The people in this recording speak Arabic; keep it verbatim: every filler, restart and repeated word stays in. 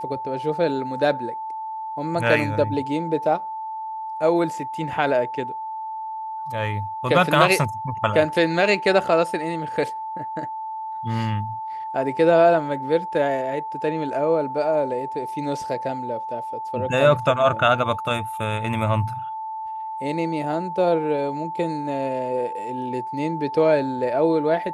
فكنت بشوف المدبلج. هما كانوا ايوه ايوه مدبلجين بتاع اول ستين حلقة كده. ايوه، خد كان بالك في كان احسن دماغي ستين كان حلقة. في دماغي كده خلاص الانمي خلص. امم. بعد كده بقى لما كبرت عدته تاني من الاول، بقى لقيت في نسخة كاملة بتاع، انت فاتفرجت ايه عليه اكتر تاني ارك بقى. عجبك طيب في انمي هانتر؟ انمي هانتر، ممكن آه، الاتنين بتوع ال- اول واحد